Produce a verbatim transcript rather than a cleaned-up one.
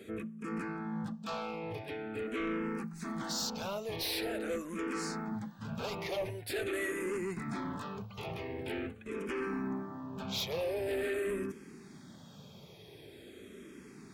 Scarlet shadows, they come to me. Shade